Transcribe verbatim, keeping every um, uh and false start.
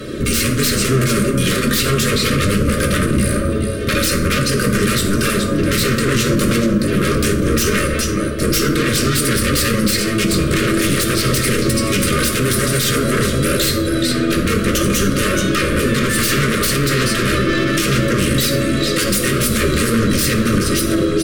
diciendo esa ciencia y eleccions al Parlament de Catalunya per assegurar-se que podràs votar és el teu ajuntament o el teu consolat. Consulta les llistes del cens i compruva que hi estàs inscrit i que les teves dades són correctes. També pots consultar el web de l'oficina del cens electoral i la policia. Els temps del dia nou de diciembre.